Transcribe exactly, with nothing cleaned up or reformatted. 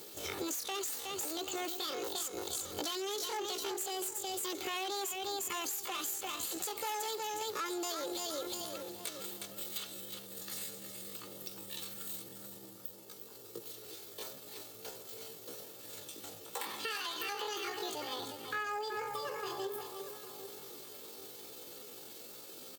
on the stress of nuclear families. The generational differences and priorities are stressed, particularly on the youth.